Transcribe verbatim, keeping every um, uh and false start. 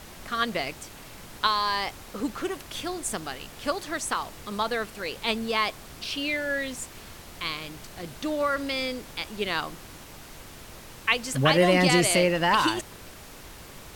convict uh, who could have killed somebody, killed herself, a mother of three, and yet cheers and adornment, you know. I just, what I don't get it. What did Angie say to that? He,